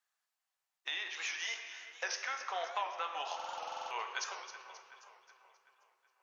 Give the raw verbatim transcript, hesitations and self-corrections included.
Et je me suis dit, est-ce que quand on parle d'amour, est-ce qu'on...